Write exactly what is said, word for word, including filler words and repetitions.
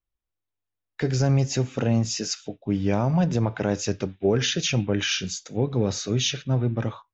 Как заметил Фрэнсис Фукуяма, демократия — это больше, чем большинство голосующих на выборах.